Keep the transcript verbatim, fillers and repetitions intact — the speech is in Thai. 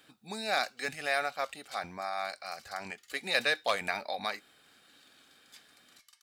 เมื่อเดือนที่แล้วนะครับที่ผ่านมาทาง Netflix เนี่ยได้ปล่อยหนังออกมา